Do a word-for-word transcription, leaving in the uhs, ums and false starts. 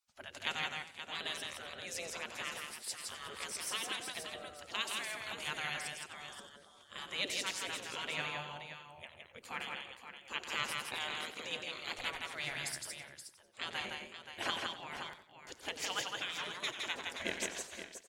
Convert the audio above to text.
Put it together. One is using some as assignments in the classroom, and the other is uh, the intersection of audio, recording, podcast, and the academic careers. How they help or potentially.